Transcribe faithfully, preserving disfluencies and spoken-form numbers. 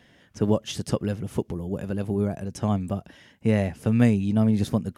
to watch the top level of football or whatever level we were at at the time. But yeah, for me, you know, you just want the